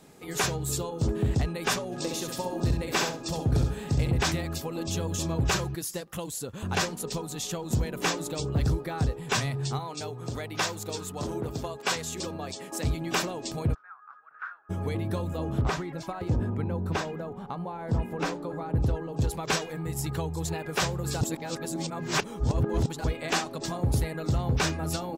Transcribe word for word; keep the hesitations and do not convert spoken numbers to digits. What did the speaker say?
Your soul sold, and they told they should fold and they fold poker. In a deck full of Joe Schmo jokers, step closer. I don't suppose it shows where the flows go. Like who got it? Man, I don't know. Ready nose goes. Well, who the fuck there? Shoot a mic, saying you flow. Point of where'd he go though? I'm breathing fire, but no Komodo. I'm wired on for loco, riding dolo. Just my bro and Mitzi Coco, snapping photos. I'm sick, Al Capone, stand alone in my zone.